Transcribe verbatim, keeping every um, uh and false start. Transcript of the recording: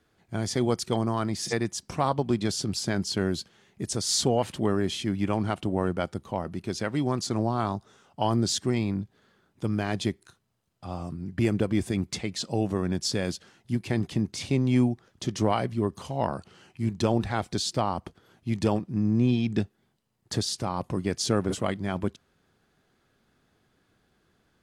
And I say, what's going on? He said, it's probably just some sensors. It's a software issue. You don't have to worry about the car, because every once in a while on the screen, the magic um, B M W thing takes over and it says, you can continue to drive your car. You don't have to stop. You don't need to stop or get service right now, but